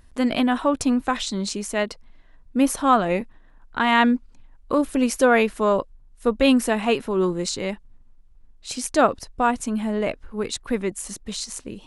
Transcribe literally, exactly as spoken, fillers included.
Then in a halting fashion she said, "Miss Harlowe, I am awfully sorry for for being so hateful all this year." She stopped, biting her lip, which quivered suspiciously.